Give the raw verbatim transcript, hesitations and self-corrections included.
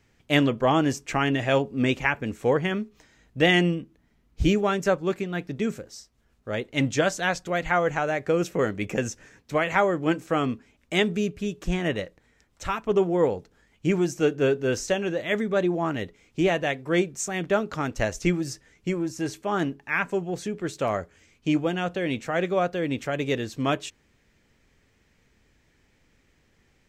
and LeBron is trying to help make happen for him, then he winds up looking like the doofus, right? And just ask Dwight Howard how that goes for him, because Dwight Howard went from M V P candidate, top of the world. He was the, the, the center that everybody wanted. He had that great slam dunk contest. He was he was this fun, affable superstar. He went out there and he tried to go out there and he tried to get as much